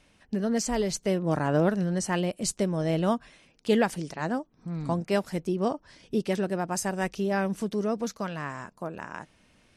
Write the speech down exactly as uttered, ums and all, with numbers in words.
¿De dónde sale este borrador? ¿De dónde sale este modelo? ¿Quién lo ha filtrado? Mm. ¿Con qué objetivo? ¿Y qué es lo que va a pasar de aquí a un futuro pues con la con la